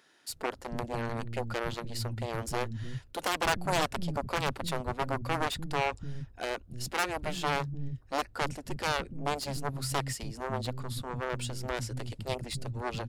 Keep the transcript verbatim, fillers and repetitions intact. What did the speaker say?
sportem medialnym jak piłka nożna, gdzie są pieniądze. Tutaj brakuje takiego konia pociągowego, kogoś, kto e, sprawiłby, że lekkoatletyka będzie znowu sexy i znowu będzie konsumowana przez masy, tak jak niegdyś to było, że